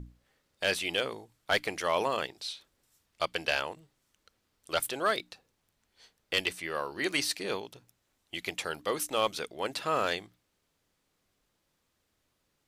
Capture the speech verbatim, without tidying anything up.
As you know, I can draw lines, up and down, left and right. And if you are really skilled, you can turn both knobs at one time